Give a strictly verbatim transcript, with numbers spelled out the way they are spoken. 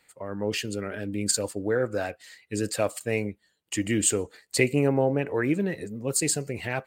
our emotions and, our, and being self-aware of that is a tough thing to do. So taking a moment, or even let's say something happens